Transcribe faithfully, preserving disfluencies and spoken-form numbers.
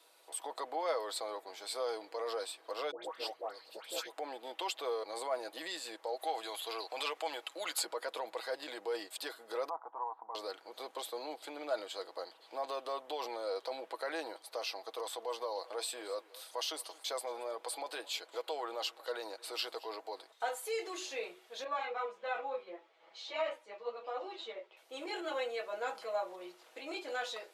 Сколько бываю, Александр Яковлевич, я всегда ему поражаюсь. Поражаюсь, человек помнит не то, что название дивизии, полков, где он служил, он даже помнит улицы, по которым проходили бои в тех городах, которые освобождали. Вот это просто, ну, феноменальная у человека память. Надо отдать должное тому поколению старшему, которое освобождало Россию от фашистов. Сейчас надо, наверное, посмотреть еще, готово ли наше поколение совершить такой же подвиг. От всей души желаем вам здоровья, счастья, благополучия и мирного неба над головой. Примите наши